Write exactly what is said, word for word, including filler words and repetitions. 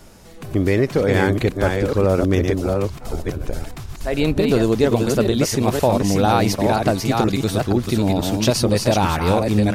In Veneto è anche particolarmente documentario. Stai riempiendo, devo dire, con questa bellissima formula ispirata al titolo di questo tuo ultimo successo letterario, Il